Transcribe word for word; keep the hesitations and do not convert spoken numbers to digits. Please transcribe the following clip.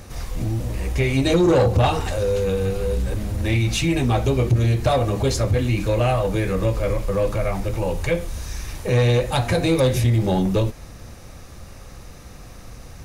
che in Europa eh, nei cinema dove proiettavano questa pellicola, ovvero Rock, Rock Around the Clock, eh, accadeva il finimondo.